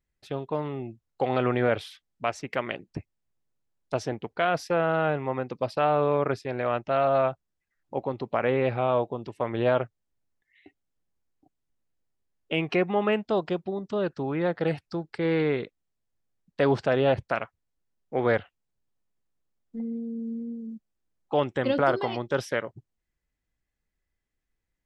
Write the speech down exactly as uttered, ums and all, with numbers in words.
con, con el universo, básicamente. Estás en tu casa, en el momento pasado, recién levantada, o con tu pareja, o con tu familiar. ¿En qué momento o qué punto de tu vida crees tú que te gustaría estar o ver, Mm, creo que contemplar como me, un tercero?